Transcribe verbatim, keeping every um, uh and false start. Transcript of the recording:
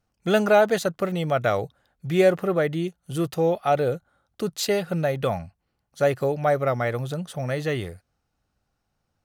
लोंग्रा बेसादफोरनि मादाव बियरफोरबायदि जुथ' आरो थुत्से होननाय दं, जायखौ माइब्रा माइरंजों संनाय जायो।